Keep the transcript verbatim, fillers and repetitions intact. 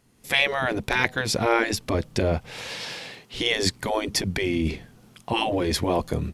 Famer in the Packers' eyes, but uh, he is going to be always welcome